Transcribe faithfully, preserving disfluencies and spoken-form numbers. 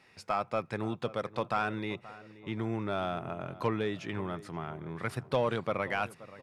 è stata tenuta per tot anni in un uh, collegio, in, una, insomma, in un refettorio per ragazzi.